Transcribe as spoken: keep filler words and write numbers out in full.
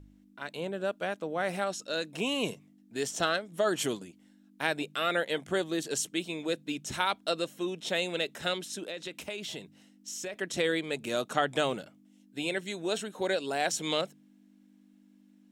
I ended up at the White House again, this time virtually. I had the honor and privilege of speaking with the top of the food chain when it comes to education, Secretary Miguel Cardona. The interview was recorded last month